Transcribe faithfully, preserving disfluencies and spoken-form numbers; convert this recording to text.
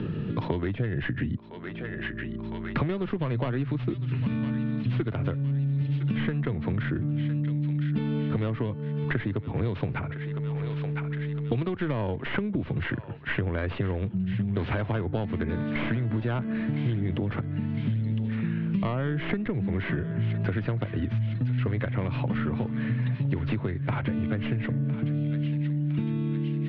和维权人士之一。和维权人士之一。唐喵的书房里挂着一幅字，四个大字儿：身正逢时。身正逢时。唐喵说，这是一个朋友送他的。这是一个朋友送他的。我们都知道，生不逢时是用来形容有才华、有抱负的人时运不佳、命运多舛。而身正逢时则是相反的意思，说明赶上了好时候，有机会大展一番身手。